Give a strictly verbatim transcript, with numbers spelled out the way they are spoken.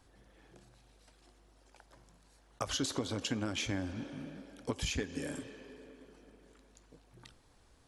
A wszystko zaczyna się od siebie.